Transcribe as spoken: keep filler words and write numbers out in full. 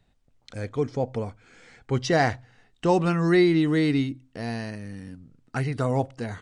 Uh, good footballer. But yeah, Dublin really, really, um, I think they're up there.